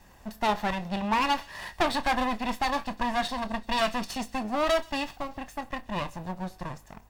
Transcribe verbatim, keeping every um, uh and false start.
Устал Фарид Гильманов. Также кадровые перестановки произошли на предприятиях «Чистый город» и в комплексном предприятии благоустройства.